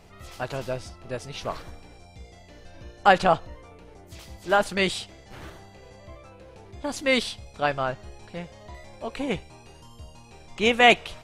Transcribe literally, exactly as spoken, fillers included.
Alter, das, der ist nicht schwach. Alter! Lass mich! Lass mich! Dreimal. Okay. Okay. Geh weg!